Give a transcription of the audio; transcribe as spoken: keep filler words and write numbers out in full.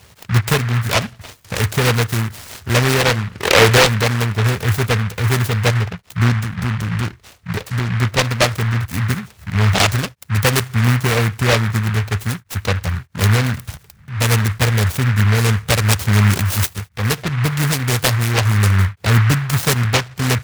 di kër bu fi am te ay cëram la ci la mu yoroon ay doom doon nañ ko ay sëtam ay sëri sa doon ko du du du du du du compte banque bi ci ibbil moom faatu la di tamit liñ ko ay tuyaab yi jóge def ko ci ci compte mais ñoom da leen di permettre sëñ bi moo leen permettre ñoom ñu exister te nekkul bëgg sëñ bee tax ñu wax ñu leen ay bëgg seen bopp